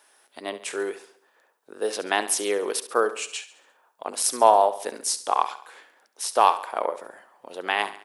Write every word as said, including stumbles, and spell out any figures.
and in truth, this immense ear was perched on a small, thin stalk. The stalk, however, was a man.